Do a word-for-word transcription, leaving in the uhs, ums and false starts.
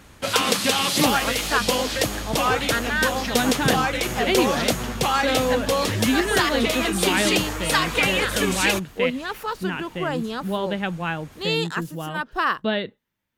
Fun time. Anyway, so these are like just wild things. Or wild fish, not fins. Well, they have wild fins as well. But